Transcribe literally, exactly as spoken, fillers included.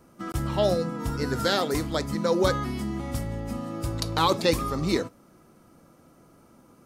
home in the valley. It was like, you know what? I'll take it from here.